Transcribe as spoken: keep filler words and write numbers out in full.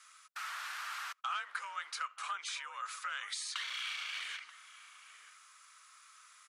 I'm going to punch your face.